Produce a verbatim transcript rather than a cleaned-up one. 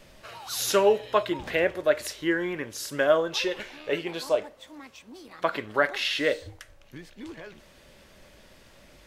so fucking pimp with like his hearing and smell and shit that he can just like fucking wreck shit.